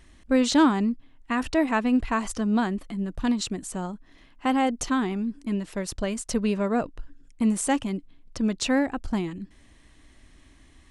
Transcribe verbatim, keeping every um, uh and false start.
Rajan, after having passed a month in the punishment cell, had had time, in the first place, to weave a rope, in the second, to mature a plan.